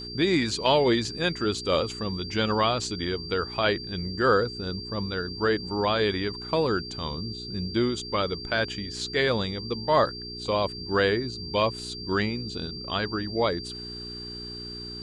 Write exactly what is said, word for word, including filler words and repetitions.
These always interest us from the generosity of their height and girth and from their great variety of colored tones induced by the patchy scaling of the bark, soft grays, buffs, greens, and ivory whites.